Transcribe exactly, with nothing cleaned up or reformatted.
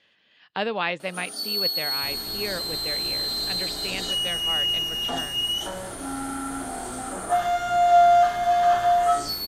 Otherwise, they might see with their eyes, hear with their ears, understand with their heart, and return.